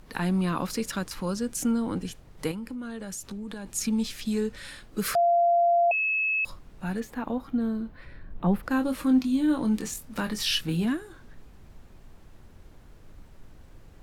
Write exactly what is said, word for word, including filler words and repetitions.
einem ja Aufsichtsratsvorsitzende und ich denke mal, dass du da ziemlich viel bef- War das da auch eine Aufgabe von dir und ist, war das schwer?